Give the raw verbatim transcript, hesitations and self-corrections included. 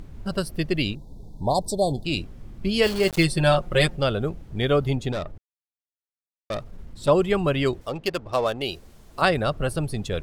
ప్రస్తుత స్థితిని మార్చడానికి పిఎల్ఏ చేసిన ప్రయత్నాలను నిరోధించిన శౌర్యం మరియు అంకిత భావాన్ని ఆయన ప్రశంసించారు.